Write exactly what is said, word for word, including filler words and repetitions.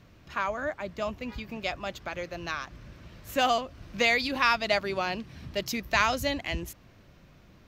power, I don't think you can get much better than that. So there you have it, everyone. The two thousand